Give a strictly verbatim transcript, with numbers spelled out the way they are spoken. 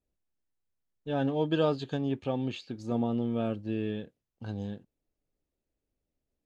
Yani o birazcık hani yıpranmışlık, zamanın verdiği hani